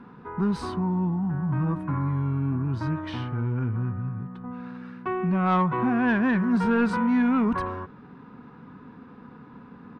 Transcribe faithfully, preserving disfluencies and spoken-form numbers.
the soul of music shed, now hangs as mute